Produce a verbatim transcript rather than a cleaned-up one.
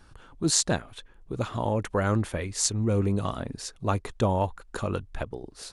was stout, with a hard brown face and rolling eyes, like dark-coloured pebbles.